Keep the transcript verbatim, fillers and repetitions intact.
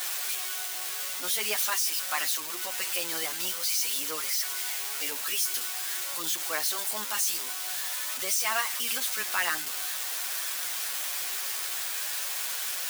No sería fácil para su grupo pequeño de amigos y seguidores, pero Cristo, con su corazón compasivo, deseaba irlos preparando